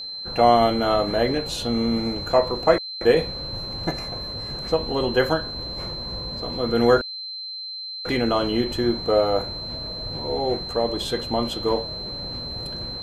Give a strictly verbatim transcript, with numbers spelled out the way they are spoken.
On uh, magnets and copper pipe today. Something a little different. Something I've been working on. Seen it on YouTube uh, oh probably six months ago.